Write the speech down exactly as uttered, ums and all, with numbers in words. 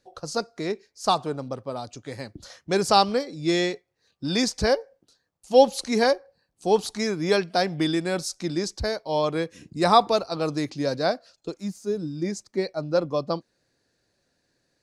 खसक के सातवें नंबर पर आ चुके हैं। मेरे सामने ये लिस्ट है, फोर्ब्स की है, फोर्ब्स की रियल टाइम बिलियनर्स की लिस्ट है और यहां पर अगर देख लिया जाए तो इस लिस्ट के अंदर गौतम